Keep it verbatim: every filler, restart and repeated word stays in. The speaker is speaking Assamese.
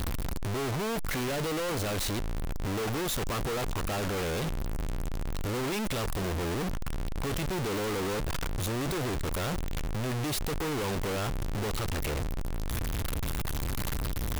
বহু ক্ৰীড়া দলৰ জাৰ্চিত লগো ছপা কৰা থকাৰ দৰে ৰয়িং ক্লাবসমূহৰো প্ৰতিটো দলৰ লগত জড়িত হৈ থকা নিৰ্দিষ্টকৈ ৰং কৰা বঠা থাকে।